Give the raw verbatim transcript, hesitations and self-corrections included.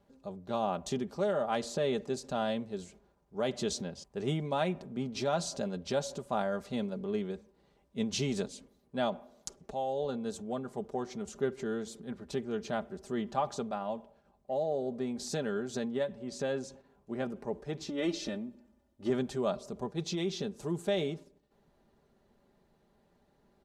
of God, to declare, I say at this time, his righteousness, that he might be just and the justifier of him that believeth in Jesus. Now, Paul, in this wonderful portion of Scriptures, in particular chapter three, talks about all being sinners, and yet he says we have the propitiation given to us. The propitiation through faith